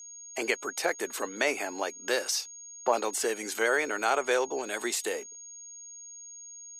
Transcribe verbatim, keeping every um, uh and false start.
and get protected from mayhem like this. Bundled savings variant are not available in every state.